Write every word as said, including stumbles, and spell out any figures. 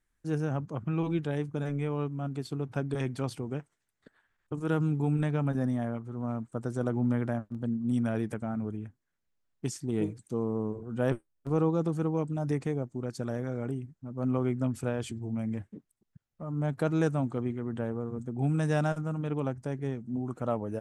जैसे हम हम लोग ही ड्राइव करेंगे और मान के चलो थक गए, एग्जॉस्ट हो गए, तो फिर हम घूमने का मजा नहीं आएगा। फिर वहाँ पता चला घूमने के टाइम पे नींद आ रही, थकान हो रही है। इसलिए तो ड्राइवर होगा तो फिर वो अपना देखेगा, पूरा चलाएगा गाड़ी, अपन लोग एकदम फ्रेश घूमेंगे। और मैं कर लेता हूँ कभी कभी ड्राइवर, तो घूमने जाना है तो मेरे को लगता है कि मूड खराब हो